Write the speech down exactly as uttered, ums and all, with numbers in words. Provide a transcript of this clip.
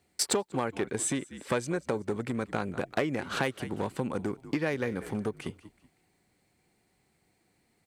Stock market ꯑꯁꯤ ꯐꯖꯅ ꯇꯧꯗꯕꯒꯤ ꯃꯇꯥꯡꯗ ꯑꯩꯅ ꯍꯥꯏꯈꯤꯕ ꯋꯥꯐꯝ ꯑꯗꯨ ꯏꯔꯥꯏ ꯂꯥꯏꯅ ꯐꯣꯡꯗꯣꯛꯈꯤ꯫